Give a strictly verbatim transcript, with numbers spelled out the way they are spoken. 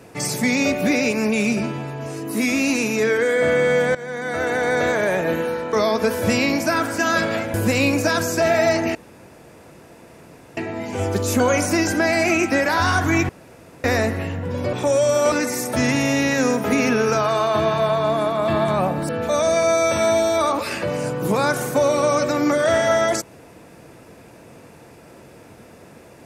Feet beneath the earth, for all the things I've done, things I've said, the choices made that I regret, oh, it still be lost. Oh, but for the mercy